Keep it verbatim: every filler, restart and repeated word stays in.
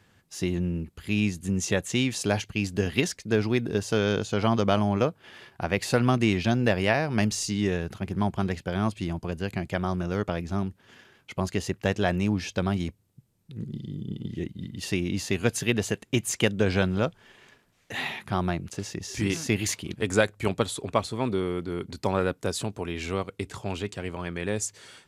C'est une prise d'initiative slash prise de risque de jouer de ce, ce genre de ballon-là, avec seulement des jeunes derrière, même si euh, tranquillement on prend de l'expérience, puis on pourrait dire qu'un Kamal Miller, par exemple, je pense que c'est peut-être l'année où justement il, est, il, il, il, s'est, il s'est retiré de cette étiquette de jeune-là. Quand même, c'est, c'est, Puis, c'est risqué. Exact. Puis on parle, on parle souvent de, de, de temps d'adaptation pour les joueurs étrangers qui arrivent en M L S.